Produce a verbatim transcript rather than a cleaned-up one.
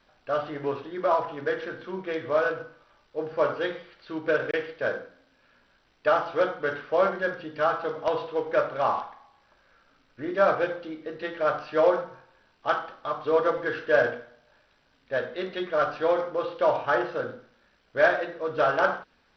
dass die Muslime auf die Menschen zugehen wollen, um von sich zu berichten. Das wird mit folgendem Zitat zum Ausdruck gebracht. Wieder wird die Integration ad absurdum gestellt. Denn Integration muss doch heißen, wer in unser Land